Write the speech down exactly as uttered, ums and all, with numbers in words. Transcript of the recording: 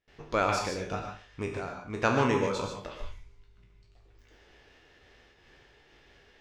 askeleita, mitä, mitä moni voisi ottaa.